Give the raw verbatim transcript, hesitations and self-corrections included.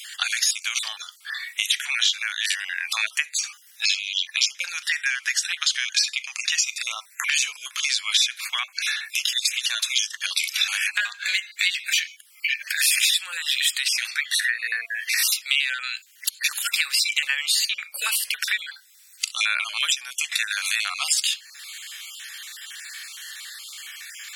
avec ses deux jambes. Et du coup, moi, je, je, dans ma tête, je n'ai pas noté de, d'extrait parce que c'était compliqué, c'était à plusieurs reprises où à chaque fois, dès qu'il expliquait un truc, j'étais perdu. Ah, mais, mais je, je, excuse-moi, j'étais surpris parce que, mais euh, je crois qu'il y a aussi, elle a une, une coiffe de plumes. Euh, alors moi, j'ai noté qu'elle avait un masque.